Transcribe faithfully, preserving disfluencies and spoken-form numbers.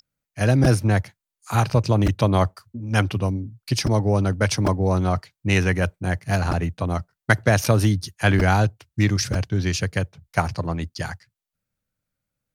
elemeznek, ártatlanítanak, nem tudom, kicsomagolnak, becsomagolnak, nézegetnek, elhárítanak. Meg persze az így előállt vírusfertőzéseket kártalanítják.